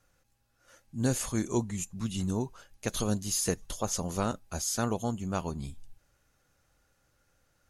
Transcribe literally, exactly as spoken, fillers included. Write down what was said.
neuf rue Auguste Boudinot, quatre-vingt-dix-sept, trois cent vingt à Saint-Laurent-du-Maroni